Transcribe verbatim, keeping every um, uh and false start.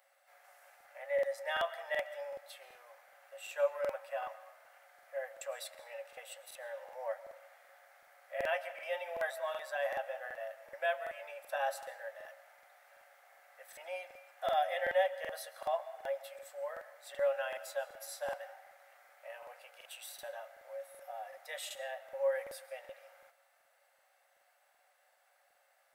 and it is now connecting to the showroom account here at Choice Communications here in Lemoore. And I can be anywhere as long as I have internet. Remember, you need fast internet. If you need uh, internet, give us a call, nine two four, zero nine seven seven, and we can get you set up with uh, DishNet or Xfinity.